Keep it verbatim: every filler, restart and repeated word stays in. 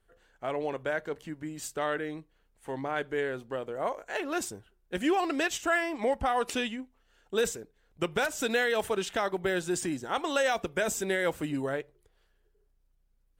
I don't want a backup Q B starting for my Bears, brother. Oh, hey, listen. If you on the Mitch train, more power to you. Listen, the best scenario for the Chicago Bears this season. I'm going to lay out the best scenario for you, right?